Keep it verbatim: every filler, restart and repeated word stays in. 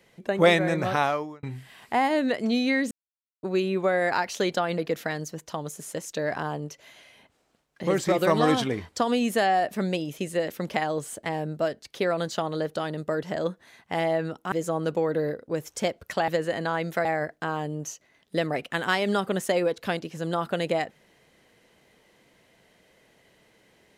Thank when you and much. How? Um, New Year's, we were actually down good friends with Thomas's sister and his Where's he from originally? Tommy's uh, from Meath. He's uh, from Kells. Um, but Kieran and Shauna live down in Bird Hill. Um, is on the border with Tip, Cleve, and I'm there and Limerick. And I am not going to say which county because I'm not going to get